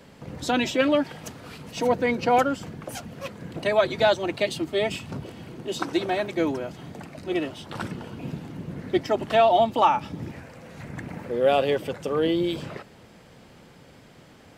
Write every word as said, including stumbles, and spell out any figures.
Sonny Schindler, Shore Thing Charters. I'll tell you what, you guys want to catch some fish, this is the man to go with. Look at this. Big triple tail on fly. We were out here for three,